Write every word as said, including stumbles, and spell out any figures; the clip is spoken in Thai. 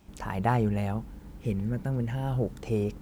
ถ่ายได้อยู่แล้วเห็นมาตั้งเป็นห้าหกเทค